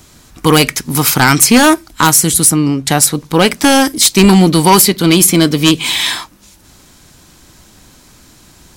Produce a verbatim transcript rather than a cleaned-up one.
проект във Франция. Аз също съм част от проекта. Ще имам удоволствието наистина да ви